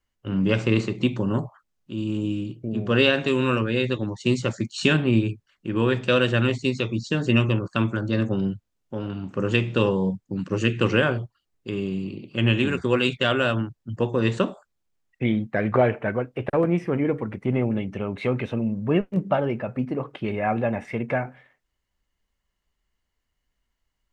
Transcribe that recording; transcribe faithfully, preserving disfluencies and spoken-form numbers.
un viaje de ese tipo, ¿no? Y, y por Sí, ahí antes uno lo veía esto como ciencia ficción y, y vos ves que ahora ya no es ciencia ficción, sino que lo están planteando como un, como un proyecto, un proyecto real. Eh, en el libro sí, que vos leíste habla un, un poco de eso. sí, tal cual, tal cual. Está buenísimo el libro porque tiene una introducción que son un buen par de capítulos que hablan acerca